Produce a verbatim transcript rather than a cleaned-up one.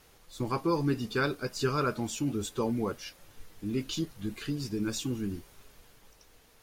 Son rapport médical attira l'attention de Stormwatch, l'équipe de crise des Nations unies.